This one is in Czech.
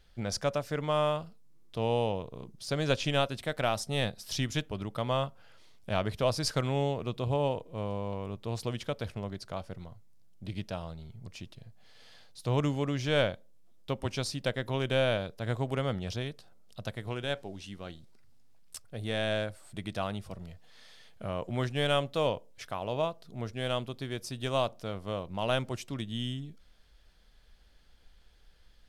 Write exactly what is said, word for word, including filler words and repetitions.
Dneska ta firma, to se mi začíná teďka krásně stříbřit pod rukama. Já bych to asi shrnul do toho, do toho slovíčka technologická firma. Digitální, určitě. Z toho důvodu, že to počasí, tak jako lidé, tak jako budeme měřit a tak jako lidé používají, je v digitální formě. Umožňuje nám to škálovat, umožňuje nám to ty věci dělat v malém počtu lidí.